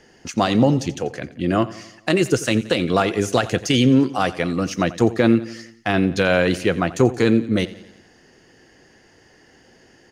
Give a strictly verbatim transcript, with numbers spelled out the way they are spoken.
launch my Monty token, you know? And it's the same thing. Like it's like a team. I can launch my token, and uh, if you have my token, make